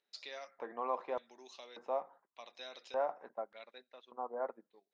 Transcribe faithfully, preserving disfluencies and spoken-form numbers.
teknologia burujabetza, parte hartzea eta gardentasuna behar ditugu.